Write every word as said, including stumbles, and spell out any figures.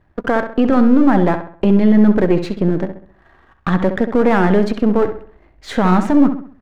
സർക്കാർ ഇതൊന്നുമല്ല എന്നിൽ നിന്നും പ്രതീക്ഷിക്കുന്നത്. അതൊക്കെ കൂടെ ആലോചിക്കുമ്പോൾ ശ്വാസം